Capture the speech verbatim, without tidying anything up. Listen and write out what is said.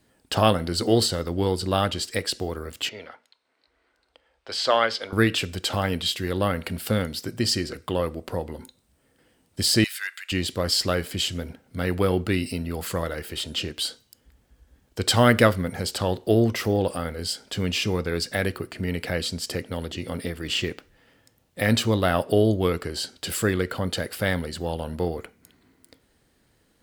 Thailand is also the world's largest exporter of tuna. The size and reach of the Thai industry alone confirms that this is a global problem. The seafood produced by slave fishermen may well be in your Friday fish and chips. The Thai government has told all trawler owners to ensure there is adequate communications technology on every ship, and to allow all workers to freely contact families while on board.